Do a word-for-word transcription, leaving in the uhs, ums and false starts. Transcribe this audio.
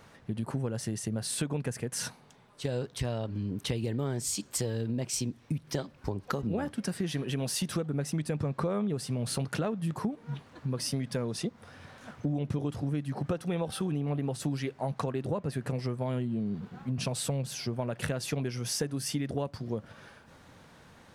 Et du coup, voilà, c'est, c'est ma seconde casquette. Tu as, tu, as, tu as également un site euh, maxime hutin point com. Ouais, tout à fait. J'ai, j'ai mon site web maxime hutin point com. Il y a aussi mon SoundCloud, du coup, Maxime Hutin aussi, où on peut retrouver, du coup, pas tous mes morceaux, uniquement les morceaux où j'ai encore les droits, parce que quand je vends une, une chanson, je vends la création, mais je cède aussi les droits pour